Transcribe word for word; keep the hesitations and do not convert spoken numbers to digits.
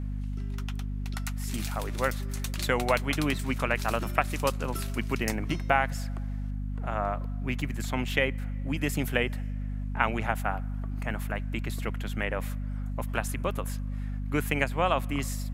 see how it works. So what we do is we collect a lot of plastic bottles, we put it in big bags, uh, we give it some shape, we disinflate, and we have a kind of like big structures made of, of plastic bottles. Good thing as well of these